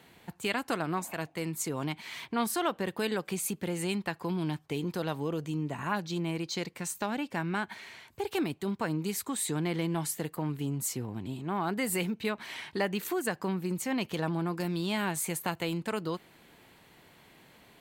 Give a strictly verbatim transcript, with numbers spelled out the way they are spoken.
attirato la nostra attenzione non solo per quello che si presenta come un attento lavoro di indagine e ricerca storica, ma perché mette un po' in discussione le nostre convinzioni, no? Ad esempio, la diffusa convinzione che la monogamia sia stata introdotta